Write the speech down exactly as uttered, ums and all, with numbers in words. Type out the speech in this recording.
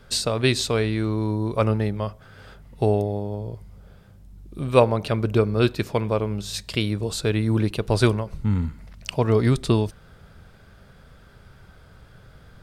Avisor är ju anonyma och vad man kan bedöma utifrån vad de skriver så är det ju olika personer. Mm. Har du då otur